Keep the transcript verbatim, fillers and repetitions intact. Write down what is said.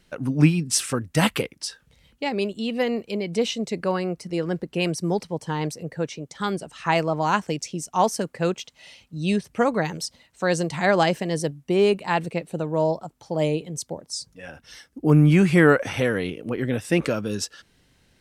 leads for decades. Yeah, I mean, even in addition to going to the Olympic Games multiple times and coaching tons of high-level athletes, he's also coached youth programs for his entire life and is a big advocate for the role of play in sports. Yeah. When you hear Harry, what you're going to think of is